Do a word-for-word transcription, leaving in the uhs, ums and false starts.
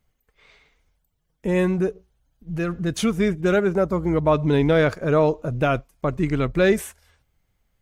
And the, the truth is, the Rebbe is not talking about Bnei Noach at all at that particular place.